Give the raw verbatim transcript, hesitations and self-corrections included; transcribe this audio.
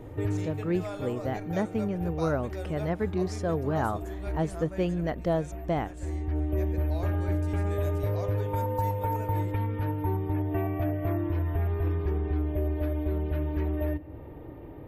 So briefly that nothing in the world can ever do so well as the thing that does best.